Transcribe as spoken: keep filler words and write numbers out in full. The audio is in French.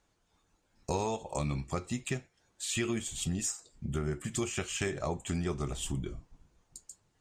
Or, en homme pratique, Cyrus Smith devait plutôt chercher à obtenir de la soude.